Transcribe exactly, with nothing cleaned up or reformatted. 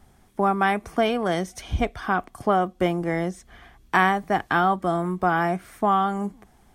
For my playlist Hip Hop Club Bangers, add the album by Fong